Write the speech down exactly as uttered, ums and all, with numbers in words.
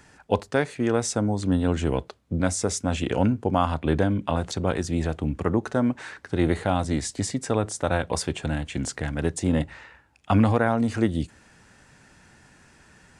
Od té chvíle se mu změnil život. Dnes se snaží i on pomáhat lidem, ale třeba i zvířatům produktem, který vychází z tisíce let staré osvědčené čínské medicíny. A mnoho reálných lidí,